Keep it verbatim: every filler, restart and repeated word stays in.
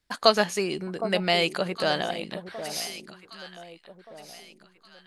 Las cosas así de de médicos y toda la vaina.